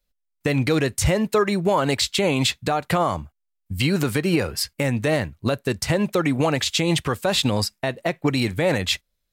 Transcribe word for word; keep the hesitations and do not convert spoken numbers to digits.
Then go to ten thirty-one exchange dot com. View the videos, and then let the ten thirty-one Exchange professionals at Equity Advantage